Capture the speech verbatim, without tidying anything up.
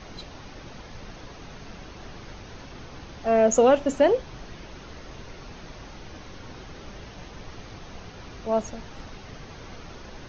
آه صغير في السن. وسط.